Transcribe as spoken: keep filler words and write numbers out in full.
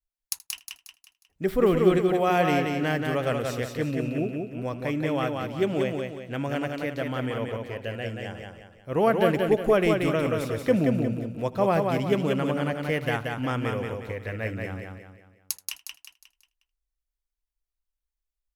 Nĩ bũrũri ũrĩkũ warĩ na njũragano cia kĩmumu mwaka-inĩ wa ngiri ĩmwe na magana kenda ma mĩrongo kenda na inyanya? Rwanda nĩkuo kwarĩ njũragano cia kĩmumu mwaka wa ngiri ĩmwe na magana kenda ma mĩrongo kenda na inyanya.